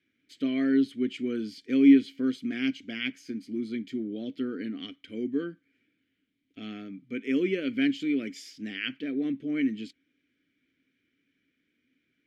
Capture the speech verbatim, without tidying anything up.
Stars, which was Ilya's first match back since losing to Walter in October. Um, but Ilya eventually like snapped at one point and just